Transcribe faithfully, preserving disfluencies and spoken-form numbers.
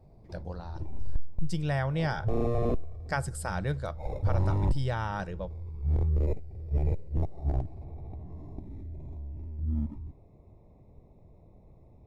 แต่โบราณจริงๆแล้วเนี่ยการศึกษาเรื่องกับภารตวิทยาหรือแบบ